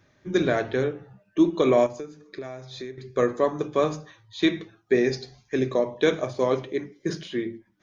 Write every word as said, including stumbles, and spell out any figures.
In the latter, two Colossus-class ships performed the first ship-based helicopter assault in history.